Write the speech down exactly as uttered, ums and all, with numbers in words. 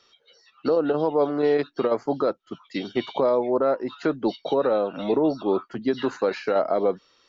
Noneho bamwe turavuga tuti ntitwabura icyo dukora mu rugo tujye dufasha ababyeyi.